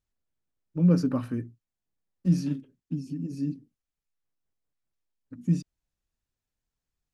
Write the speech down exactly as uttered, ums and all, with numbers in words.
Bon, bah, c'est parfait. Easy, easy, easy, easy.